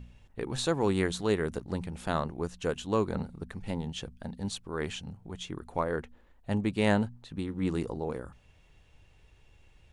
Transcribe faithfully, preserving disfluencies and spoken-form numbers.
It was several years later that Lincoln found with Judge Logan the companionship and inspiration which he required, and began to be really a lawyer.